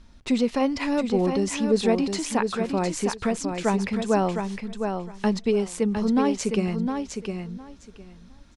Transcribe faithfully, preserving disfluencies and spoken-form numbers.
To defend her borders he was ready to sacrifice his present rank and wealth, and be a simple knight again.